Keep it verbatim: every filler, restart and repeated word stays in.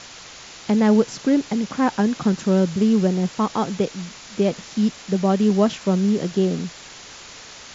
And I would scream and cry uncontrollably when I found out that they'd hid the body wash from me again.